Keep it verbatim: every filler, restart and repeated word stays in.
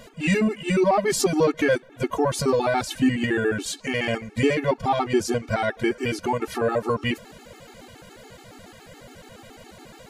You you obviously look at the course of the last few years, and Diego Pavia's impact is going to forever be